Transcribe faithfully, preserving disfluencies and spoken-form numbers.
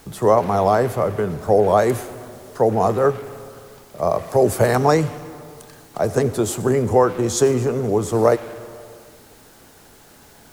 Throughout my life, I've been pro-life, pro-mother, uh, pro-family. I think the Supreme Court decision was the right